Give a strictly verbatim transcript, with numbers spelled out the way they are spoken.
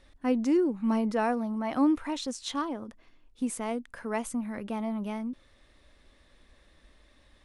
"I do, my darling, my own precious child," he said, caressing her again and again.